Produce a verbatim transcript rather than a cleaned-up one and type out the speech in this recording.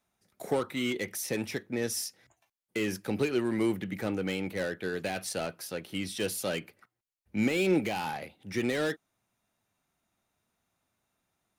quirky eccentricness is completely removed to become the main character. That sucks. Like, he's just like main guy, generic